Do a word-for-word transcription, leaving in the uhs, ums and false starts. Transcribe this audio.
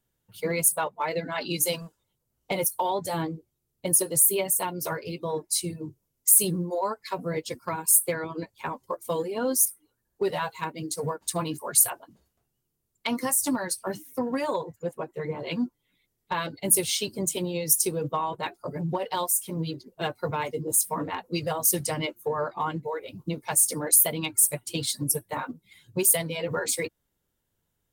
curious about why they're not using, and it's all done. And so the C S Ms are able to see more coverage across their own account portfolios without having to work twenty-four seven. And customers are thrilled with what they're getting. Um, and so she continues to evolve that program. What else can we uh, provide in this format? We've also done it for onboarding new customers, setting expectations with them. We send anniversary